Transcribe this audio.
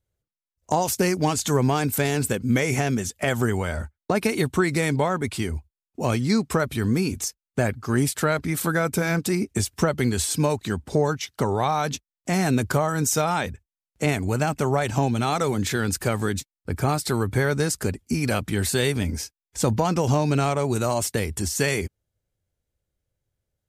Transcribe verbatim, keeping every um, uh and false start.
Allstate wants to remind fans that mayhem is everywhere, like at your pregame barbecue. While you prep your meats, that grease trap you forgot to empty is prepping to smoke your porch, garage, and the car inside. And without the right home and auto insurance coverage, the cost to repair this could eat up your savings. So bundle home and auto with Allstate to save.